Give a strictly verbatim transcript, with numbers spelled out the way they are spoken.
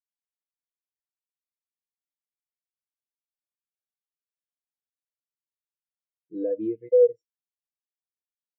La birria es